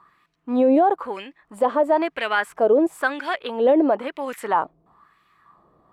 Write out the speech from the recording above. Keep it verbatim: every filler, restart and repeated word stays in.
न्यूयॉर्कहून जहाजाने प्रवास करून संघ इंग्लंडमध्ये पोहोचला.